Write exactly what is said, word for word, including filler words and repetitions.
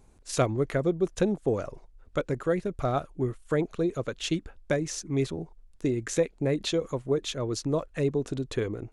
Some were covered with tin foil, but the greater part were frankly of a cheap base metal, the exact nature of which I was not able to determine.